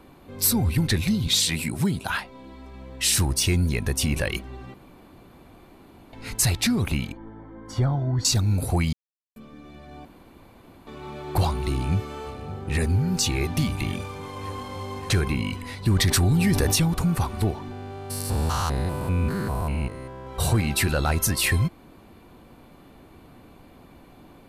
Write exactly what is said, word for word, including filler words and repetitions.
坐拥着历史与未来，数千年的积累，在这里交相辉。广陵，人杰地灵，这里有着卓越的交通网络，汇聚了来自全